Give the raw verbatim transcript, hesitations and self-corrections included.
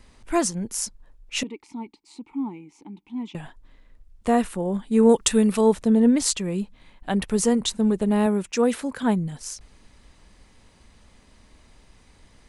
Presents should excite surprise and pleasure. Therefore, you ought to involve them in a mystery and present them with an air of joyful kindness.